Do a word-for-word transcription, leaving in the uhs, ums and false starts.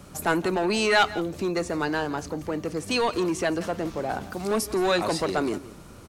Bastante movida, un fin de semana además con puente festivo, iniciando esta temporada. ¿Cómo estuvo el Así comportamiento? Es.